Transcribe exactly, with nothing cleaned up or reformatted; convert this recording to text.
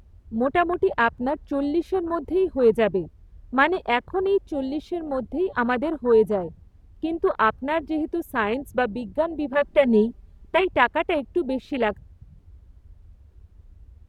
মোটামুটি আপনার চল্লিশের মধ্যেই হয়ে যাবে। মানে এখন এই চল্লিশের মধ্যেই আমাদের হয়ে যায়, কিন্তু আপনার যেহেতু সায়েন্স বা বিজ্ঞান বিভাগটা নেই, তাই টাকাটা একটু বেশি লাগ